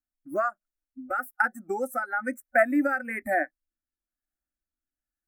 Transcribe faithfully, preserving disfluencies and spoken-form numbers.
ਵਾਹ, ਬਸ ਅੱਜ ਦੋ ਸਾਲਾਂ ਵਿੱਚ ਪਹਿਲੀ ਵਾਰ ਲੇਟ ਹੈ।